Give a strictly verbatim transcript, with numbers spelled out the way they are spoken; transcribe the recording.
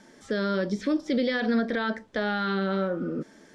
с дисфункцией билиарного тракта,